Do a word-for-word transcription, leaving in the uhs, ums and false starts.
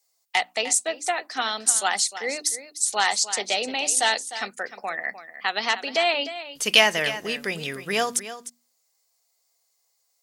at facebook.com slash groups slash today may suck comfort corner. Have a happy day. Together, we bring you real